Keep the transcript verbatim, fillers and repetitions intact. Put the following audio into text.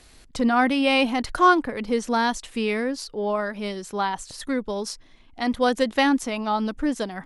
Thénardier had conquered his last fears, or his last scruples, and was advancing on the prisoner.